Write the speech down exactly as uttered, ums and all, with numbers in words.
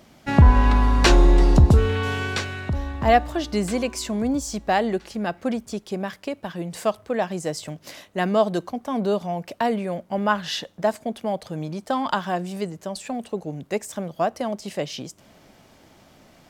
À l'approche des élections municipales, le climat politique est marqué par une forte polarisation. La mort de Quentin Derenque à Lyon, en marge d'affrontements entre militants, a ravivé des tensions entre groupes d'extrême droite et antifascistes.